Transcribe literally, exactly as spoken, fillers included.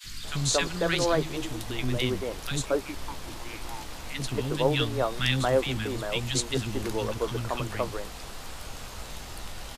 Some seven racing individuals lay within, close to interwoven young, males and females being just visible above the common covering.